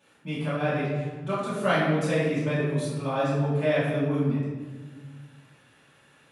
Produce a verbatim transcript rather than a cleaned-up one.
Miko added, Doctor Frank will take his medical supplies and will care for the wounded.